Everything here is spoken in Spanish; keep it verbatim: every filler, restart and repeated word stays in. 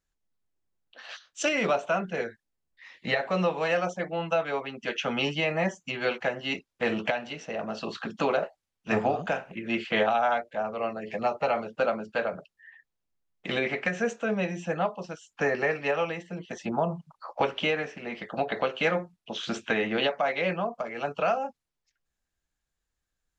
Sí, bastante. Y ya cuando voy a la segunda veo veintiocho mil yenes y veo el kanji, el kanji se llama su escritura, de Ajá. boca. Y dije, ah, cabrón. Y dije, no, espérame, espérame, espérame. Y le dije, ¿qué es esto? Y me dice, no, pues este, lee, ¿ya lo leíste? Le dije, Simón, ¿cuál quieres? Y le dije, ¿cómo que cuál quiero? Pues este, yo ya pagué, ¿no? Pagué la entrada.